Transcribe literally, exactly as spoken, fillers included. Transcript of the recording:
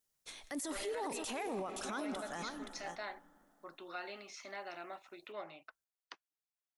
And so he won't care what kind of it. Portugalen izena darama fruitu honek.